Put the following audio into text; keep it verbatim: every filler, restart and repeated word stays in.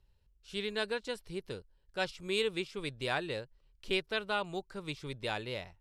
श्रीनगर च स्थित कश्मीर विश्व-विद्यालय खेतर दा मुक्ख विश्व-विद्यालय ऐ।